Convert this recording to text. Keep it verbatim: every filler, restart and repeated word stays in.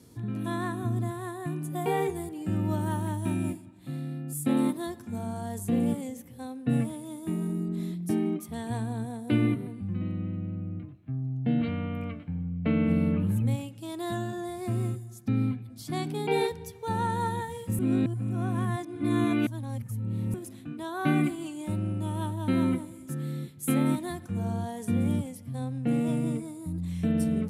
Proud I'm telling you why Santa Claus is coming to town. He's making a list and checking it twice. Ooh, I'd never know who's naughty and nice. Santa Claus is coming to